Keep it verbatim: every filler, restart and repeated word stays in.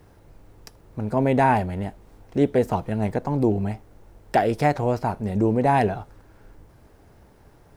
มันก็ไม่ได้ไหมเนี่ยรีบไปสอบยังไงก็ต้องดูไหมกับไอ้แค่โทรศัพท์เนี่ยดูไม่ได้เหรอ